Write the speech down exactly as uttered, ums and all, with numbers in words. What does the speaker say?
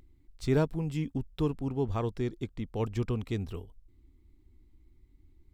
চেরাপুঞ্জি উত্তর পূর্ব ভারতের একটি পর্যটন কেন্দ্র।